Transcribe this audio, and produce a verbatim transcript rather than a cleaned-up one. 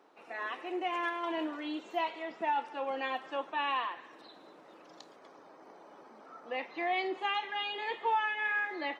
Back and down and reset yourself so we're not so fast. Lift your inside rein in the corner. Lift